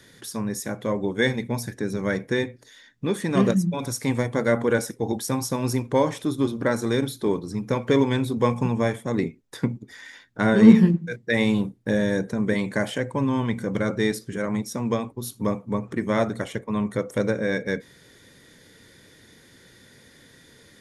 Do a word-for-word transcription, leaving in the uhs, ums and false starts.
corrupção nesse atual governo, e com certeza vai ter, no final das Uhum. contas, quem vai pagar por essa corrupção são os impostos dos brasileiros todos. Então, pelo menos o banco não vai falir. Aí Uhum. você tem eh, também Caixa Econômica, Bradesco, geralmente são bancos, banco, banco privado, Caixa Econômica fede- eh, eh,